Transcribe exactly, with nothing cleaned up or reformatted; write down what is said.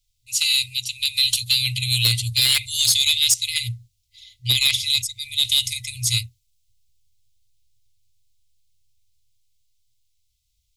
से मतलब मैं मिल चुका हूँ, इंटरव्यू ले चुका है। एक वो सूर्य भास्कर है, महाराष्ट्र इलेक्शन में मेरी बात हुई थी उनसे।